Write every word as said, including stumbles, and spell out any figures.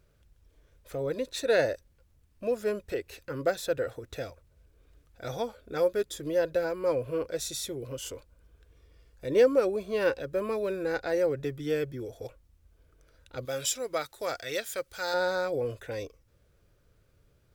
Fa w'ani kyerɛ Movenpick Ambassador Hotel. Ɛhɔ na wobɛtumi ada ma wo ho asisi wo ho so. Nneɛma a wohia ɛbɛma wo nna ayɛ wo da biara bi wɔ hɔ. Abansoro baako a ɛyɛ fɛ paa wɔ nkran.